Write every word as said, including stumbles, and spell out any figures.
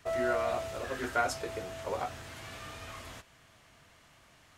Hope you're, uh, hope you're fast picking a lot.